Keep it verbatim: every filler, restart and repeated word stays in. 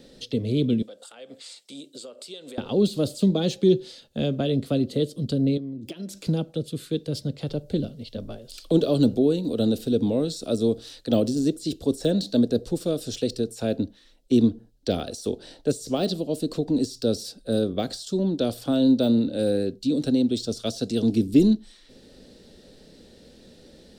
dem Hebel übertreiben, die sortieren wir aus, was zum Beispiel äh, bei den Qualitätsunternehmen ganz knapp dazu führt, dass eine Caterpillar nicht dabei ist. Und auch eine Boeing oder eine Philip Morris, also genau diese siebzig Prozent, damit der Puffer für schlechte Zeiten eben da ist. So. Das Zweite, worauf wir gucken, ist das äh, Wachstum. Da fallen dann äh, die Unternehmen durch das Raster, deren Gewinn